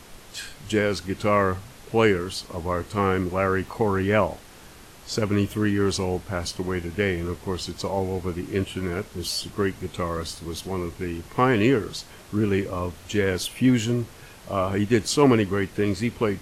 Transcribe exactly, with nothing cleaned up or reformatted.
jazz guitar players of our time, Larry Coryell, seventy-three years old, passed away today, and of course it's all over the internet. This great guitarist was one of the pioneers, really, of jazz fusion. Uh, he did so many great things. He played